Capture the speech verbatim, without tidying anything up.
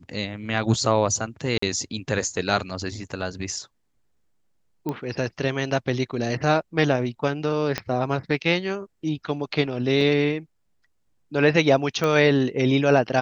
eh, me ha gustado bastante es Interestelar, no sé si te la has visto. Uf, esa es tremenda película. Esa me la vi cuando estaba más pequeño y como que no le, no le seguía mucho el, el hilo a la trama.